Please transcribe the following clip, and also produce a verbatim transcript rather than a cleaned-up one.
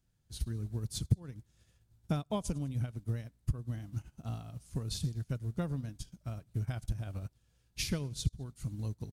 is really worth supporting. Uh, often when you have a grant program uh, for a state or federal government, uh, you have to have a show of support from local